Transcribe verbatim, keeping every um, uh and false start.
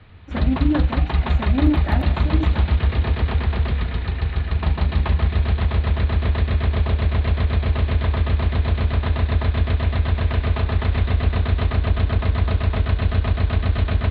Sa bibliothèque et sa vue natale sont distinctes.